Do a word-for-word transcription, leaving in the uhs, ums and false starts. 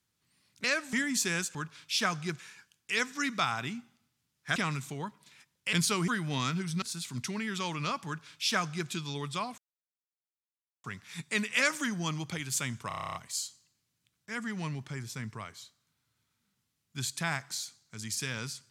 Every, here he says, shall give everybody, accounted for, and so everyone who's from twenty years old and upward shall give to the Lord's offering. And everyone will pay the same price. Everyone will pay the same price. This tax, as he says,